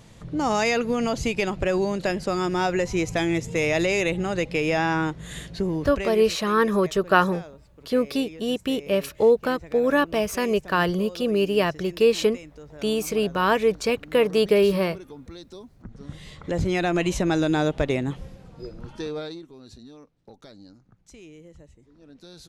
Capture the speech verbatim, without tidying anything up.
No, hay algunos sí que nos preguntan, son amables y están este, alegres, ¿no? De que ya su तो परेशान हो चुका हूँ क्योंकि ई पी एफ ओ का पूरा पैसा निकालने की मेरी एप्लीकेशन तीसरी बार रिजेक्ट कर दी गई है। La señora Marisa Maldonado Pariena. Usted va a ir con el señor Ocaña, ¿no? Sí, es así. Señor, entonces